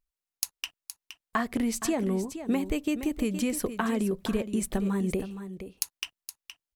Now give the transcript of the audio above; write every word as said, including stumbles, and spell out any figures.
Akristiano metĩkĩtie atĩ Jesũ ariũkire Easter Monday.